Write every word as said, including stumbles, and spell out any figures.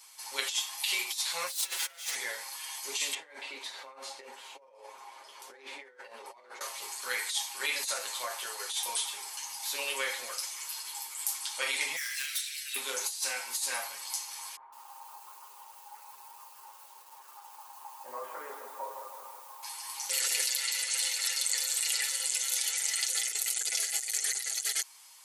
which keeps constant pressure here, which in turn keeps constant flow right here, and the water droplet breaks right inside the collector where it's supposed to. It's the only way it can work. But you can hear it good, it's snapping, snapping. And I'll show you some photos.